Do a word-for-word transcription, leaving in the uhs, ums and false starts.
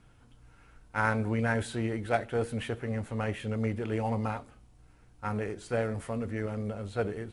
And we now see exact earth and shipping information immediately on a map, and it's there in front of you. And as I said, it's